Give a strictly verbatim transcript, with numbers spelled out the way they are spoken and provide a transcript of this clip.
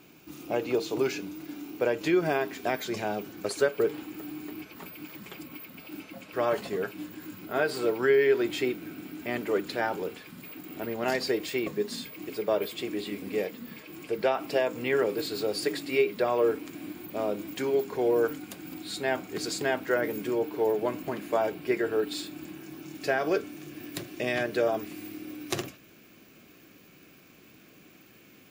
ideal solution. But I do ha actually have a separate product here. Now, this is a really cheap Android tablet. I mean, when I say cheap, it's it's about as cheap as you can get. The DotTab Nero. This is a sixty-eight dollar uh, dual core snap. It's a Snapdragon dual core one point five gigahertz tablet, and um,